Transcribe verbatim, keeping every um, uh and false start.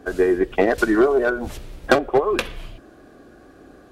days at camp, but he really hasn't come close.